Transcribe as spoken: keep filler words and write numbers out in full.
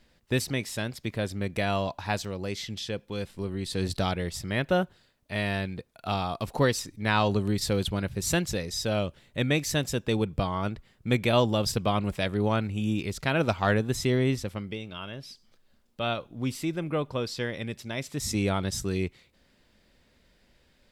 This makes sense because Miguel has a relationship with LaRusso's daughter, Samantha. And, uh, of course, now LaRusso is one of his senseis. So it makes sense that they would bond. Miguel loves to bond with everyone. He is kind of the heart of the series, if I'm being honest. But we see them grow closer, and it's nice to see, honestly.